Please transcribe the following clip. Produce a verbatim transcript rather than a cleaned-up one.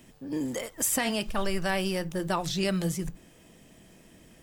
sem aquela ideia de, de algemas e de